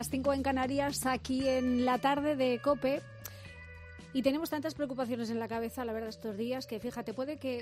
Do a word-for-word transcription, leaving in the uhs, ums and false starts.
Las cinco en Canarias, aquí en la tarde de COPE. Y tenemos tantas preocupaciones en la cabeza, la verdad, estos días, que fíjate, puede que